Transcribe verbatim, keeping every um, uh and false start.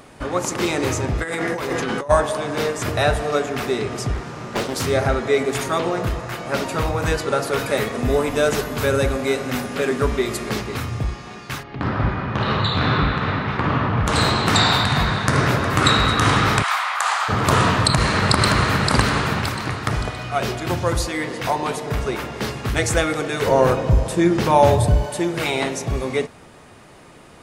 Once again, it's very important that your guards do this as well as your bigs. As you see, I have a big that's troubling, having trouble with this, but that's okay. The more he does it, the better they're going to get, and the better your bigs are going to be. Alright, the Dribble Pro series is almost complete. Next thing we're going to do are two balls, two hands, and we're going to get